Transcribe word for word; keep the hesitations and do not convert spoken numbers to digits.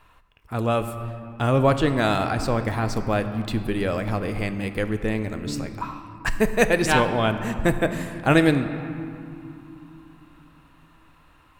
I love, I love watching. Uh, I saw like a Hasselblad YouTube video, like how they hand make everything, and I'm just like, ah, oh. I just yeah. want one. I don't even.